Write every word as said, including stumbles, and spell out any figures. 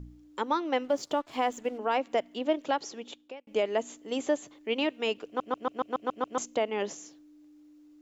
Among members, talk has been rife that even clubs which get their leases renewed may not, not, not, not, not, not tenures.